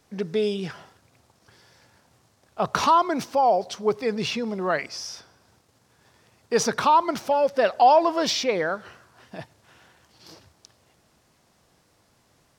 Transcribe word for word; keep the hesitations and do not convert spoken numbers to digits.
to be a common fault within the human race. It's a common fault that all of us share.